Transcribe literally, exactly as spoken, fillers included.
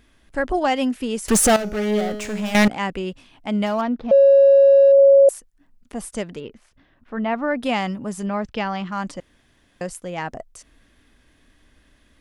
Purple Wedding Feast was celebrated at Treherne Abbey, and no one can festivities, for never again was the North Gallery haunted by the ghostly abbot.